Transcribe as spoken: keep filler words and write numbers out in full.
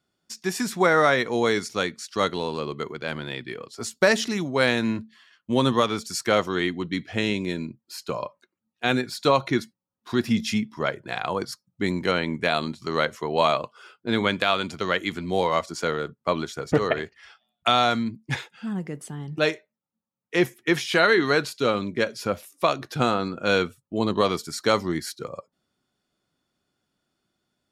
This is where I always like struggle a little bit with M and A deals, especially when Warner Brothers Discovery would be paying in stock, and its stock is pretty cheap right now. It's been going down and to the right for a while, and it went down and to the right even more after Sarah published that story. um, Not a good sign. Like if if Shari Redstone gets a fuck ton of Warner Brothers Discovery stock,